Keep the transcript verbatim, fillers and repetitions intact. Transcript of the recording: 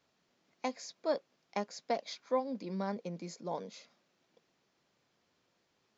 experts expect strong demand in this launch